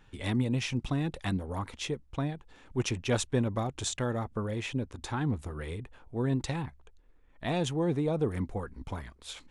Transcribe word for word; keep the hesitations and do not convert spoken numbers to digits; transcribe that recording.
the ammunition plant and the rocket ship plant, which had just been about to start operation at the time of the raid, were intact, as were the other important plants.